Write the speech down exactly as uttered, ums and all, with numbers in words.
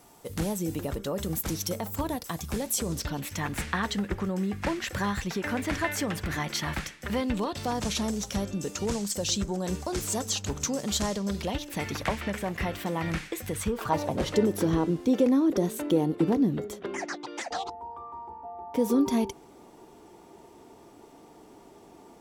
Mit mehrsilbiger Bedeutungsdichte erfordert Artikulationskonstanz, Atemökonomie und sprachliche Konzentrationsbereitschaft. Wenn Wortwahlwahrscheinlichkeiten, Betonungsverschiebungen und Satzstrukturentscheidungen gleichzeitig Aufmerksamkeit verlangen, ist es hilfreich, eine Stimme zu haben, die genau das gern übernimmt. Gesundheit